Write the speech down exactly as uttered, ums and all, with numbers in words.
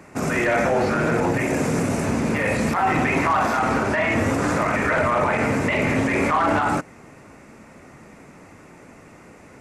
The uh, horse and a little feet. Yes, Tony's been kind enough to Nick. Sorry, right away. Nick has been kind enough.